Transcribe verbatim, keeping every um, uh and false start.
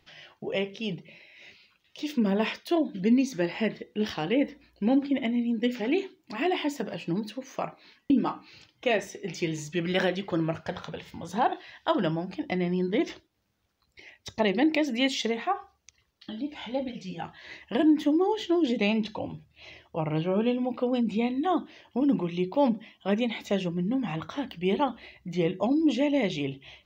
واكيد كيف ما لاحظتوا بالنسبه لهذا الخليط ممكن انني نضيف عليه على حسب اشنو متوفر، اما كاس ديال الزبيب اللي غادي يكون مرقد قبل في مزهر، اولا ممكن انني نضيف تقريبا كاس ديال الشريحه اللي بحلا بلديه. غير نتوما واش موجود عندكم. ونرجعوا للمكون ديالنا ونقول لكم غادي نحتاجوا منه معلقه كبيره ديال ام جلاجل.